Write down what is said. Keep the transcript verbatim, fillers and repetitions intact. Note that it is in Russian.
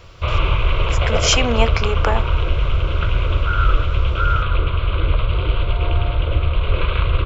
включи мне клипы